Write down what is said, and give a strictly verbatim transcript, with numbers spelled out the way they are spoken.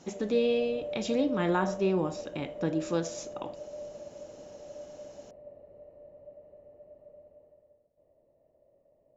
yesterday actually my last day was at thirty first of